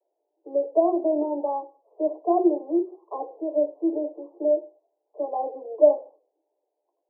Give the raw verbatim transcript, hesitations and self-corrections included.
Le père demanda: sur quelle vie as-tu reçu le soufflet? Sur la vie d'Ève.